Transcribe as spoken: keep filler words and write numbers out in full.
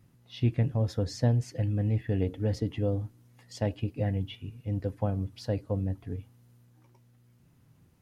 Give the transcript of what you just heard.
She can also sense and manipulate residual psychic energy in the form of psychometry.